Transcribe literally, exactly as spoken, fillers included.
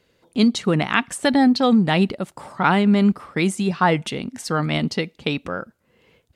into an accidental night of crime and crazy hijinks romantic caper.